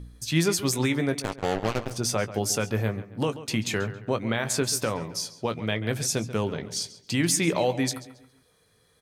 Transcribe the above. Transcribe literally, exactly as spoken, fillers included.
As Jesus was leaving the temple, one of his disciples said to him, "Look, teacher, what massive stones, what magnificent buildings. Do you see all these